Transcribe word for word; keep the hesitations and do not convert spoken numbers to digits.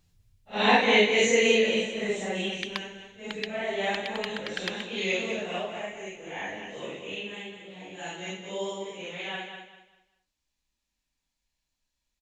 Ah, qué qué serie interesadísima. Me fui para allá con las personas que yo he contratado para que decoraran y todo el tema, y pues ayudando en todo, que el tema era